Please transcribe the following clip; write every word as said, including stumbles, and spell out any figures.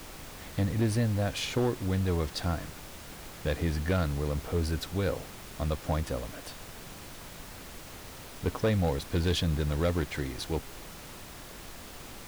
And it is in that short window of time that his gun will impose its will on the point element. The claymores positioned in the rubber trees will